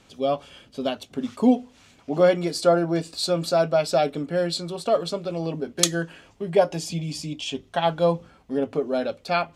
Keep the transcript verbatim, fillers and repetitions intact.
as well. So that's pretty cool. We'll go ahead and get started with some side-by-side comparisons. We'll start with something a little bit bigger. We've got the C D C Chicago. We're going to put right up top.